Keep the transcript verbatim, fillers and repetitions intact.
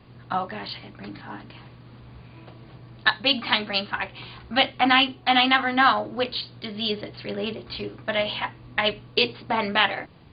Oh gosh, I had brain fog. Uh, big time brain fog. But and I and I never know which disease it's related to. But I ha I it's been better.